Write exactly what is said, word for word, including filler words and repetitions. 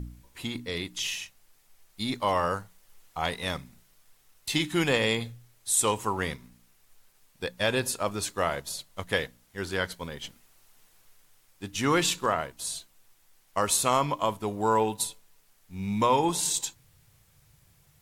P H E R I M. Tikkunei Soferim, the edits of the scribes. Okay, here's the explanation. The Jewish scribes are some of the world's most